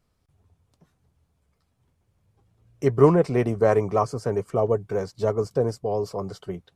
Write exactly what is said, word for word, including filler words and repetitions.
A brunette lady wearing glasses and a flowered dress juggles tennis balls on the street.